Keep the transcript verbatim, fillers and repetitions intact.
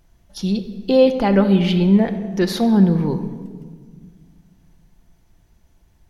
Qui est à l'origine de son renouveau.